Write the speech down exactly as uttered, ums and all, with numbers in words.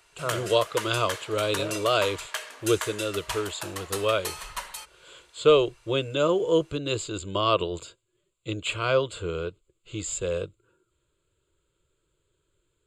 You walk them out, right, in life with another person, with a wife. So when no openness is modeled in childhood, he said,